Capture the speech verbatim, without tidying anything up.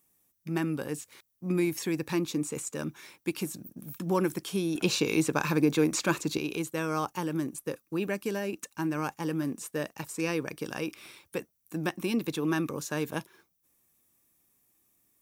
members move through the pension system, because one of the key issues about having a joint strategy is there are elements that we regulate and there are elements that F C A regulate, but the, the individual member or saver